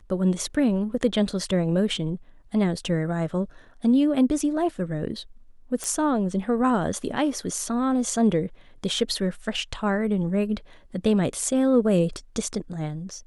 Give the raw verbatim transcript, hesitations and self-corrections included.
But when the spring, with a gentle stirring motion, announced her arrival, a new and busy life arose. With songs and hurrahs the ice was sawn asunder, the ships were fresh tarred and rigged, that they might sail away to distant lands.